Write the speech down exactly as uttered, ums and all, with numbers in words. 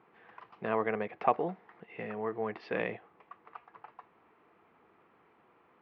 Now we're going to make a tuple, and we're going to say